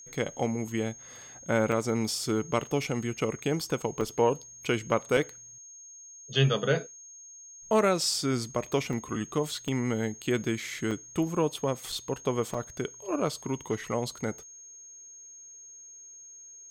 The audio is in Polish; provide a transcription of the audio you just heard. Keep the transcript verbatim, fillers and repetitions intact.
omówię razem z Bartoszem Wieczorkiem z T V P Sport. Cześć Bartek. Dzień dobry. Oraz z Bartoszem Królikowskim, kiedyś Tu Wrocław, Sportowe Fakty oraz Krótko Śląsk kropka net.